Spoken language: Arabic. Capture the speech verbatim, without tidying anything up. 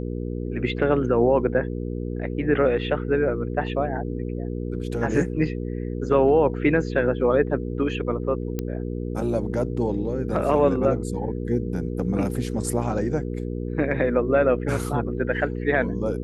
اللي بيشتغل زواج ده اكيد الر- الشخص ده بيبقى مرتاح شويه عنك يعني. اللي بيشتغل ايه؟ حسيتنيش زواج، في ناس شغاله شغلتها بتدوق شوكولاتات وبتاع. هلا بجد والله؟ ده اه خلي والله. بالك زواج جدا. طب ما فيش مصلحة على ايدك؟ والله لو في مصلحه كنت دخلت فيها انا. والله